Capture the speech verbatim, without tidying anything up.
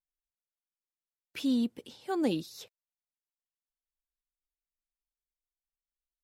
Pip hionich.